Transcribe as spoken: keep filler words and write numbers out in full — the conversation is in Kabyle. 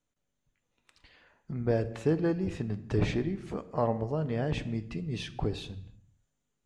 Mbeɛd talalit n dda Ccrif, Remḍan iɛac mitin n yiseggasen.